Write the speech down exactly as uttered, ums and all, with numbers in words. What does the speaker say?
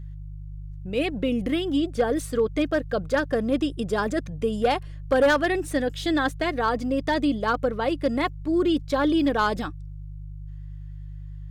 में बिल्डरें गी जल स्रोतें पर कब्जा करने दी इजाजत देइयै पर्यावरण संरक्षण आस्तै राजनेता दी लापरवाही कन्नै पूरी चाल्ली नराज आं।